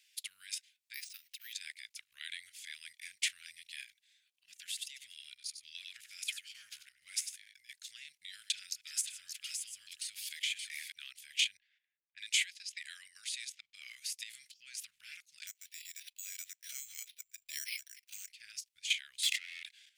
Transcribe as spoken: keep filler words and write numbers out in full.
Stories based on three decades of writing, failing, and trying again. Author Steve Allen is a beloved professor at Harvard and Wesleyan and the acclaimed New York Times bestseller bestseller books of fiction and nonfiction. And in Truth is the Arrow, Mercy is the Bow, Steve employs the radical empathy he displayed as a co-host of the Dear Sugars podcast with Cheryl Strayed,